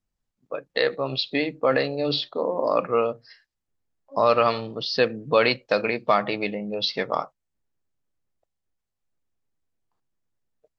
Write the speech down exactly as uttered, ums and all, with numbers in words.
Birthday bumps भी पड़ेंगे उसको, और और हम उससे बड़ी तगड़ी पार्टी भी लेंगे उसके बाद।